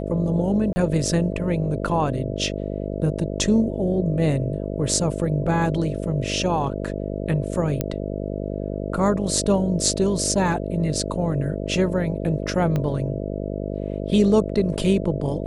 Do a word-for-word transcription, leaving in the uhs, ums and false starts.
from the moment of his entering the cottage that the two old men were suffering badly from shock and fright. Cardlestone still sat in his corner, shivering and trembling. He looked incapable